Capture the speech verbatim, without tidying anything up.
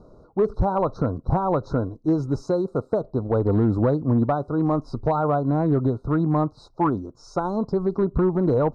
with Calitrin. Calitrin is the safe, effective way to lose weight. When you buy three months supply right now, you'll get three months free. It's scientifically proven to help